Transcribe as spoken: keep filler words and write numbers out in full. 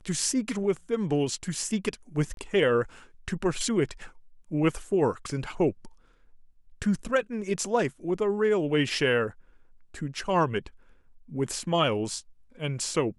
to seek it with thimbles, to seek it with care, to pursue it with forks and hope, to threaten its life with a railway share, to charm it with smiles and soap.